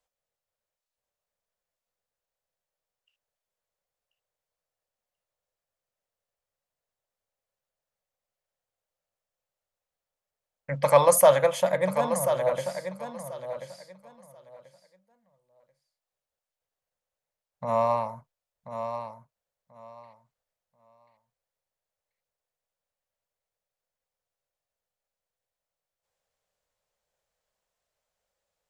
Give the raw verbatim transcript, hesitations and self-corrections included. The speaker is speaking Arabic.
انت خلصت اشغال شقه جدا ولا لسه؟ اه. اه. اه.